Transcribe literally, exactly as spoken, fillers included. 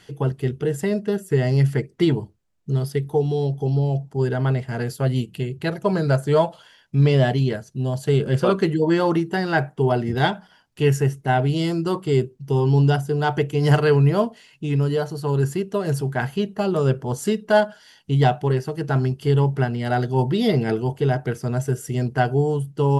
cualquier presente sea en efectivo. No sé cómo, cómo pudiera manejar eso allí. ¿Qué, qué recomendación me darías? No sé, eso es lo que yo veo ahorita en la actualidad, que se está viendo que todo el mundo hace una pequeña reunión y uno lleva su sobrecito en su cajita, lo deposita y ya por eso que también quiero planear algo bien, algo que la persona se sienta a gusto,